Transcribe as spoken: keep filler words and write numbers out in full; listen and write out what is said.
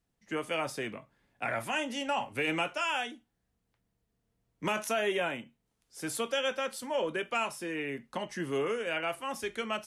Tu vas faire assez, ben. À la fin, il dit non. Ve'ematai. Matzah et yain. C'est soter et atzmo. Au départ, c'est quand tu veux, et à la fin, c'est que matzah.